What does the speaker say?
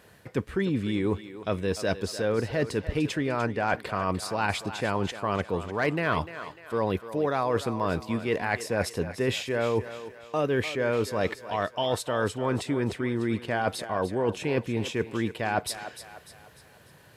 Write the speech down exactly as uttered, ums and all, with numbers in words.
The preview of this episode, head to patreon.com slash the Challenge Chronicles right now. For only four dollars a month, you get access to this show, other shows like our All-Stars one, two, and three recaps, our World Championship recaps,